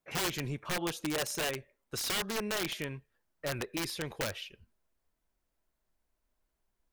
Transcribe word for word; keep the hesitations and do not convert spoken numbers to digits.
occasion, he published the essay "The Serbian Nation and the Eastern Question".